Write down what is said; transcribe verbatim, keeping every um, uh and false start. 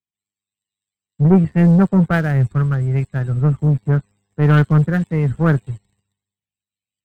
Blixen no compara en forma directa los dos juicios, pero el contraste es fuerte.